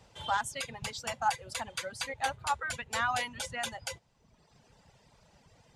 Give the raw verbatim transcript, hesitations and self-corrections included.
plastic, and initially I thought it was kind of gross to drink out of copper, but now I understand that